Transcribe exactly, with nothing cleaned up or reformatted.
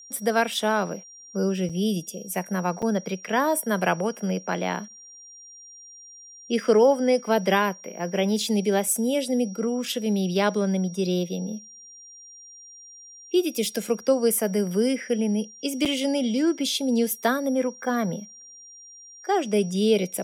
до Варшавы. Вы уже видите из окна вагона прекрасно обработанные поля. Их ровные квадраты, ограниченные белоснежными грушевыми и яблонными деревьями. Видите, что фруктовые сады выхолены и сбережены любящими неустанными руками. Каждая деревца